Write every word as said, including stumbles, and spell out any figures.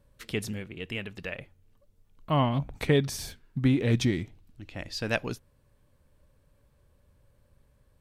kids movie at the end of the day. Oh, kids be edgy. Okay, so that was